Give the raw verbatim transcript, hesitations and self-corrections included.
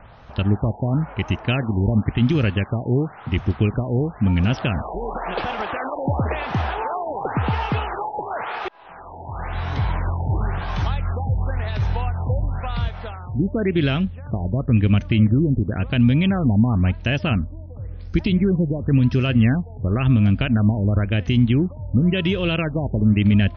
Terlupakan ketika giliran petinju Raja K O dipukul K O mengenaskan. Bisa dibilang, tak ada penggemar tinju yang tidak akan mengenal nama Mike Tyson. Petinju yang sejak kemunculannya telah mengangkat nama olahraga tinju menjadi olahraga paling diminati